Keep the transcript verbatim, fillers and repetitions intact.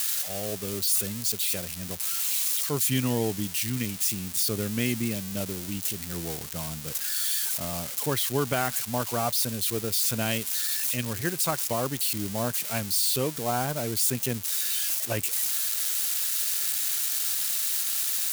all those things that you got to handle. Her funeral will be June eighteenth, so there may be another week in here where we're gone. But, uh, of course, we're back. Mark Robson is with us tonight, and we're here to talk barbecue. Mark, I'm so glad. I was thinking, like,